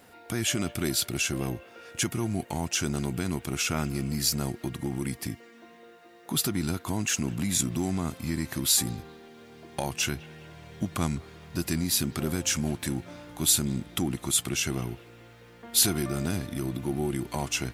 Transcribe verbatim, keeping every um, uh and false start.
pa je še naprej spraševal, čeprav mu oče na nobeno vprašanje ni znal odgovoriti. Ko sta bila končno blizu doma, je rekel sin: Oče, upam, da te nisem preveč motil, ko sem toliko spraševal. Seveda ne, je odgovoril oče,